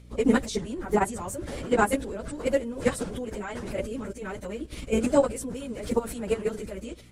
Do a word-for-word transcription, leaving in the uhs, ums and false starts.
ابن مركز شربين عبد العزيز عاصم اللي بعزيمته وارادته قدر انه يحصد بطوله العالم للكاراتيه مرتين على التوالي. بيتوج اسمه بين الكبار في مجال رياضه الكاراتيه.